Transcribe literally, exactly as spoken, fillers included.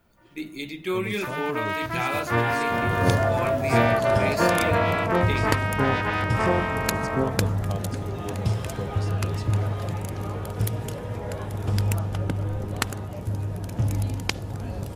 The editorial board of the Dallas Morning News called the